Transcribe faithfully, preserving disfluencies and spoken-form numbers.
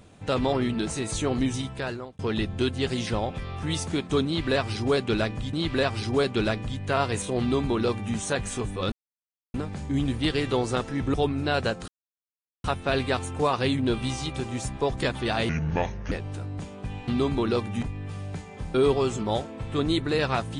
notamment une session musicale entre les deux dirigeants, puisque Tony Blair jouait de la, Blair jouait de la guitare et son homologue du saxophone. Une virée dans un pub, promenade à Trafalgar Square et une visite du Sport Café à Haymarket. Un homologue du. Heureusement, Tony Blair a